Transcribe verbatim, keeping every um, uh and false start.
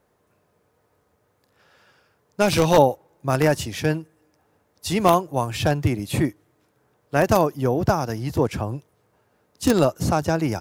那时候，玛利亚起身，急忙往山地里去，来到犹大的一座城，进了撒加利亚